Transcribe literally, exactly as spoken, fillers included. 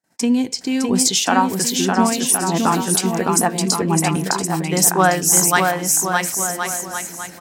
it to do was to shut off the shut off the shut off from two thirty-seven to one ninety-five. This was like this like